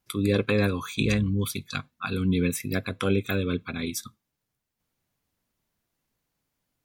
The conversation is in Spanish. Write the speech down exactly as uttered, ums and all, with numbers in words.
estudiar pedagogía en música a la Universidad Católica de Valparaíso.